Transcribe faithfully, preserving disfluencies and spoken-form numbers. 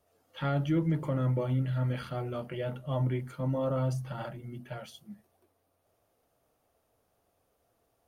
تعجب میکنم با این همه خلاقیت امریکا ما را از تحریم میترسونه.